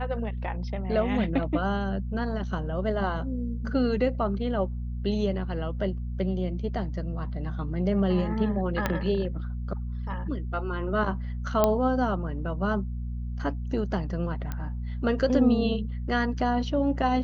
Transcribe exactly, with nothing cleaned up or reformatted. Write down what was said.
น่าจะเหมือนกันใช่ไหมแล้วเหมือนแบบว่านั่นแหละค่ะแล้วเวลาอืคือมด้วยความที่เราเรียนนะคะเราเป็นเป็นเรียนที่ต่างจังหวัดอะนะคะไม่ได้มาอ่าเรียนที่มอในอ่ากรุงเทพอะค่ะก็เหมือนค่ะประมาณว่าเขาก็จะเหมือนแบบว่าถ้าฟิลต่างจังหวัดอะค่ะมันก็อืจะมีมงานกาช่วงกา